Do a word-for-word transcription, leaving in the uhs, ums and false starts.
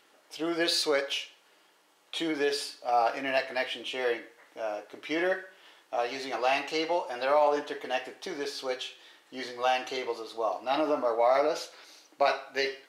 through this switch to this uh, internet connection sharing uh, computer uh, using a LAN cable, and they're all interconnected to this switch using LAN cables as well. None of them are wireless, but they